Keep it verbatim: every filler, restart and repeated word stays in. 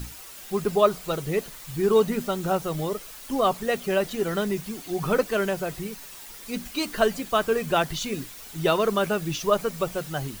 Football स्पर्धेत विरोधी संघासमोर तू आपल्या खेळाची रणनीती उघड करण्यासाठी इतकी खालची पातळी गाठशील यावर माझा विश्वासच बसत नाही.